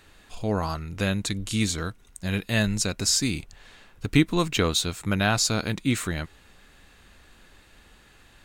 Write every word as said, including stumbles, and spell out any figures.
Horon, then to Gezer, and it ends at the sea. The people of Joseph, Manasseh and Ephraim,